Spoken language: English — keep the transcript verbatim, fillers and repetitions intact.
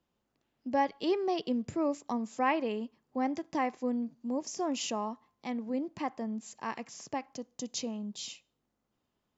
But it may improve on Friday when the typhoon moves onshore and wind patterns are expected to change.